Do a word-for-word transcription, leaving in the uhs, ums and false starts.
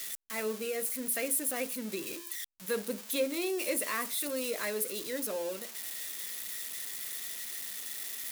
I will be as concise as I can be. The beginning is actually, I was eight years old.